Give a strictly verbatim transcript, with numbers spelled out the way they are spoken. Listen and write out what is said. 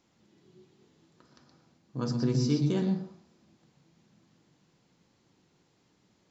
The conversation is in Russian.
воскресите